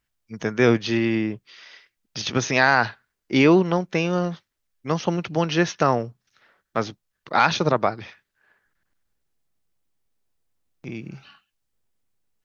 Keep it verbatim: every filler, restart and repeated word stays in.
entendeu? De, de tipo assim, ah, eu não tenho, não sou muito bom de gestão, mas acha trabalho. E